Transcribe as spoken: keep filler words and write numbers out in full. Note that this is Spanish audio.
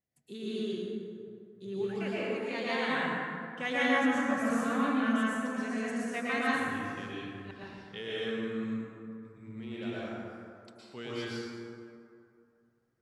Y, y urge que haya, que haya más información y más estudios de estos temas. Eh, mira, pues